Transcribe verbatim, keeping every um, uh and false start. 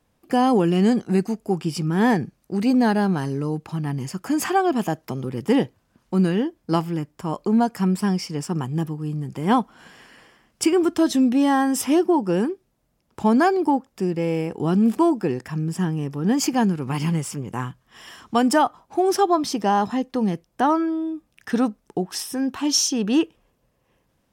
가 원래는 외국곡이지만 우리나라 말로 번안해서 큰 사랑을 받았던 노래들 오늘 러브레터 음악 감상실에서 만나보고 있는데요. 지금부터 준비한 세 곡은 번안곡들의 원곡을 감상해보는 시간으로 마련했습니다. 먼저 홍서범 씨가 활동했던 그룹 옥슨 팔십이